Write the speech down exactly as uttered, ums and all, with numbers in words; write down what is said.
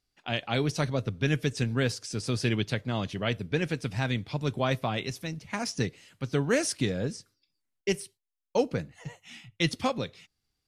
I, I always talk about the benefits and risks associated with technology, right? The benefits of having public Wi-Fi is fantastic, but the risk is it's open, it's public.